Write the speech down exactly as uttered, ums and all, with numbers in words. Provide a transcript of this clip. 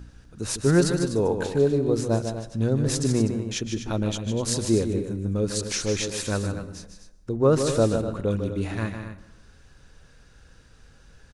But the spirit of the law clearly was that no misdemeanor should be punished more severely than the most atrocious felonies. The worst felon could only be hanged.